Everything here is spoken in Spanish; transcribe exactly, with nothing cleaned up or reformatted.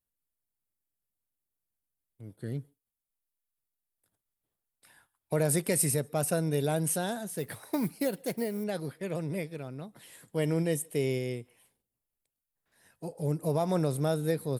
Ok. Ahora sí que si se pasan de lanza, se convierten en un agujero negro, ¿no? O en un este, o, o- o vámonos más lejos.